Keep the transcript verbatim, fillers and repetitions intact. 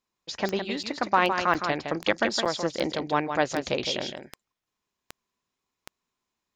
can be used to combine content from different sources into one presentation.